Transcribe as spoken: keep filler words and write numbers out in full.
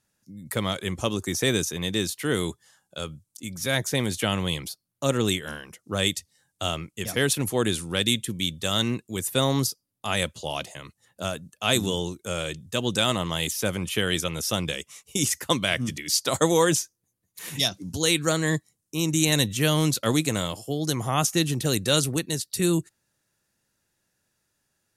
come out and publicly say this, and it is true, uh, exact same as John Williams, utterly earned, right? Um, if yeah. Harrison Ford is ready to be done with films, I applaud him. Uh, I mm-hmm. will uh, double down on my seven cherries on the Sunday. He's come back mm-hmm. to do Star Wars, yeah, Blade Runner, Indiana Jones. Are we going to hold him hostage until he does Witness two?